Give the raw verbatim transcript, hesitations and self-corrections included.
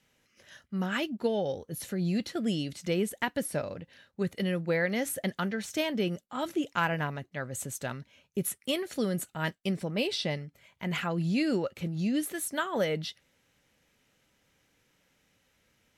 My goal is for you to leave today's episode with an awareness and understanding of the autonomic nervous system, its influence on inflammation, and how you can use this knowledge